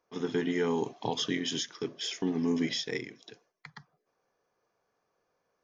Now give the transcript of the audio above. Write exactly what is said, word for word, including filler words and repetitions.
The video also uses clips from the movie Saved!